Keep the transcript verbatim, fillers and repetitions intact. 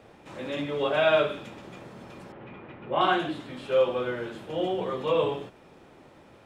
And then you will have lines to show whether it is full or low